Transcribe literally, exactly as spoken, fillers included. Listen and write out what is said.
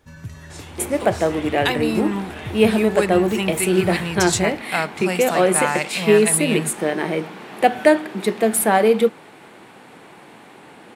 इसमें पत्ता गोभी डाल रही हूँ। ये हमें पत्ता गोभी ऐसे ही डालना है, ठीक है, और इसे अच्छे से मिक्स करना है तब तक जब तक सारे जो